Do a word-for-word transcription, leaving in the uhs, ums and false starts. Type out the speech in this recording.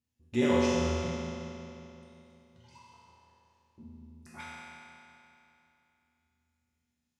George.